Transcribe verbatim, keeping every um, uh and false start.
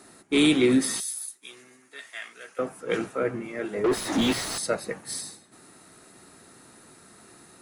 He lives in the hamlet of Welford near Lewes, East Sussex.